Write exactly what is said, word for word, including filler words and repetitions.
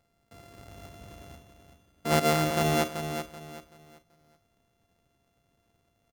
Мария Антоновна.